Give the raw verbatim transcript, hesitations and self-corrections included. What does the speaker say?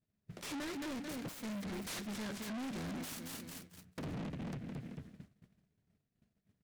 Can I get a sandwich without tomatoes?